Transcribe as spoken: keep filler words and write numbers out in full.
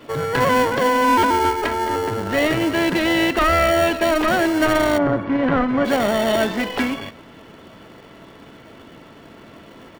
जिंदगी का तमन्ना थी हम राज की